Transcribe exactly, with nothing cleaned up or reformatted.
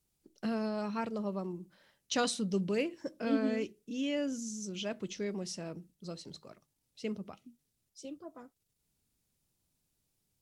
Гарного вам часу доби. Mm-hmm. І вже почуємося зовсім скоро. Всім па-па. Всім па-па.